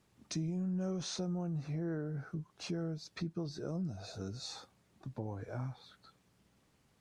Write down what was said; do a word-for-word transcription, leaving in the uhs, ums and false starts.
"Do you know someone here who cures people's illnesses?" the boy asked.